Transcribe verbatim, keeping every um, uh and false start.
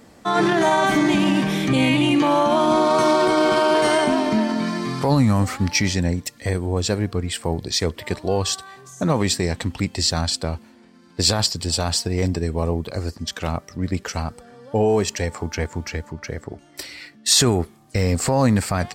Following on from Tuesday night, it was everybody's fault that Celtic had lost, and obviously a complete disaster. Disaster, disaster, the end of the world, everything's crap, really crap. Oh, it's dreadful, dreadful, dreadful, dreadful. So, uh, following the fact